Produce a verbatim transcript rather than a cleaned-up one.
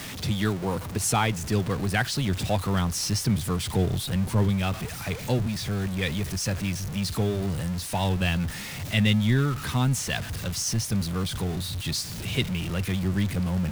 to your work besides Dilbert was actually your talk around systems versus goals. And growing up, I always heard you, you have to set these these goals and follow them. And then your concept of systems versus goals just hit me like a eureka moment.